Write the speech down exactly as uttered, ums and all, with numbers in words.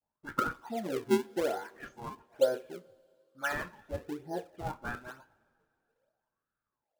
Continue his search for the precious man that he had forbidden.